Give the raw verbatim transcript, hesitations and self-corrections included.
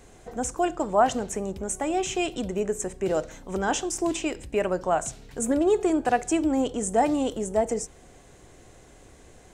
Насколько важно ценить настоящее и двигаться вперед, в нашем случае в первый класс. Знаменитые интерактивные издания издательств